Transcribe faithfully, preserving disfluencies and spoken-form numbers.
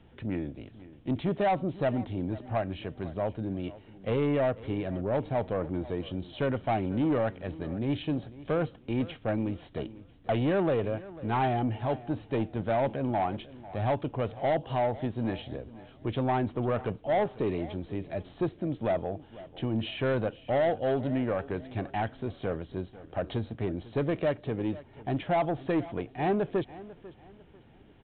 communities. In two thousand seventeen, this partnership resulted in the A A R P and the World Health Organization certifying New York as the nation's first age-friendly state. A year later, NIAM helped the state develop and launch the Health Across All Policies initiative, which aligns the work of all state agencies at systems level to ensure that all older New Yorkers can access services, participate in civic activities, and travel safely and efficiently.